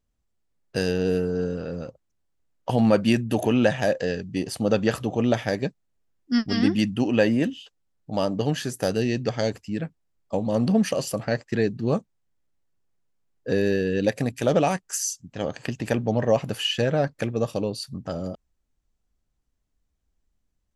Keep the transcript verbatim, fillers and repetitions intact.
آه، هم بيدوا كل حاجة، بي... اسمه ده بياخدوا كل حاجة، واللي امم. بيدوه قليل، وما عندهمش استعداد يدوا حاجة كتيرة، أو ما عندهمش أصلا حاجة كتيرة يدوها. آه، لكن الكلاب العكس، أنت لو أكلت كلب مرة واحدة في الشارع، الكلب ده خلاص أنت